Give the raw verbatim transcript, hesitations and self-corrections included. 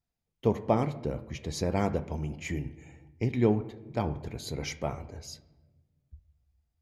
Tour part a quista serrada pomintgün eir glieud d'autras raspadas.